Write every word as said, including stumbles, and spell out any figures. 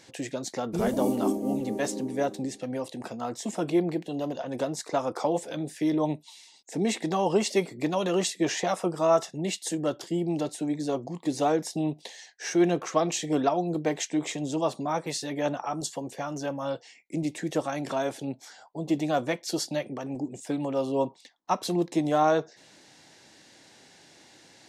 Natürlich ganz klar drei Daumen nach oben, die beste Bewertung, die es bei mir auf dem Kanal zu vergeben gibt und damit eine ganz klare Kaufempfehlung. Für mich genau richtig, genau der richtige Schärfegrad, nicht zu übertrieben, dazu wie gesagt gut gesalzen, schöne crunchige Laugengebäckstückchen, sowas mag ich sehr gerne, abends vom Fernseher mal in die Tüte reingreifen und die Dinger wegzusnacken bei einem guten Film oder so. Absolut genial.